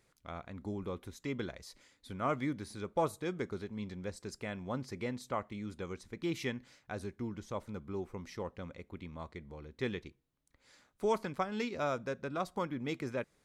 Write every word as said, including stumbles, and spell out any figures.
uh, and gold also stabilize. So in our view, this is a positive because it means investors can once again start to use diversification as a tool to soften the blow from short-term equity market volatility. Fourth and finally, uh, that the last point we'd make is that